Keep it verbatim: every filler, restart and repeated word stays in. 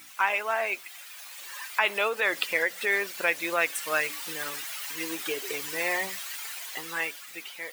I like, I know their characters, but I do like to like, you know, really get in there. And like the char-